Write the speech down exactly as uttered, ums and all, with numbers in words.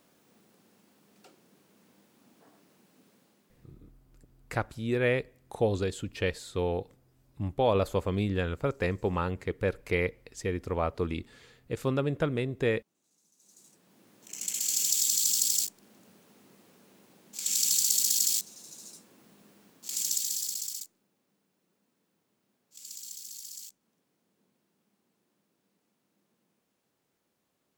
capire cosa è successo un po' alla sua famiglia nel frattempo, ma anche perché si è ritrovato lì. E fondamentalmente